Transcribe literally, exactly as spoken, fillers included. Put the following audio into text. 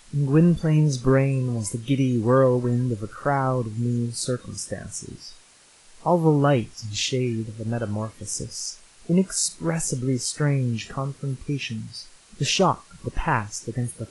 In Gwynplaine's brain was the giddy whirlwind of a crowd of new circumstances, all the light and shade of a metamorphosis, inexpressibly strange confrontations, the shock of the past against the